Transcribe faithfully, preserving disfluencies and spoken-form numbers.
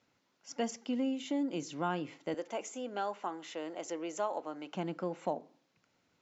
Speculation is rife that the taxi malfunctioned as a result of a mechanical fault